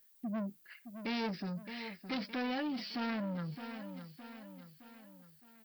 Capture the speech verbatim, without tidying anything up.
Eso, te estoy avisando.